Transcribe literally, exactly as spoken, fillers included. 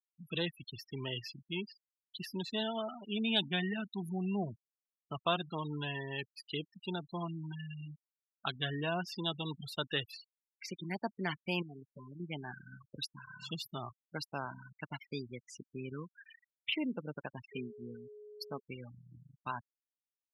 βρέθηκε στη μέση της και στην ουσία είναι η αγκαλιά του βουνού. Να πάρει τον ε, επισκέπτη και να τον ε, αγκαλιάσει, να τον προστατεύσει. Ξεκινάτε από την Αθήνα λοιπόν για να προς τα, προς τα καταφύγια της Υπήρου. Ποιο είναι το πρώτο καταφύγιο στο οποίο πάτε?